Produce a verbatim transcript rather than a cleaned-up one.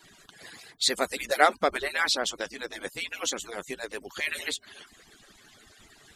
Se facilitarán papeleras a asociaciones de vecinos, asociaciones de mujeres,